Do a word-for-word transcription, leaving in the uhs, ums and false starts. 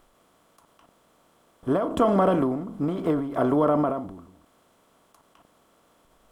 Lew tong' maralum ni e wi alwora marambulu.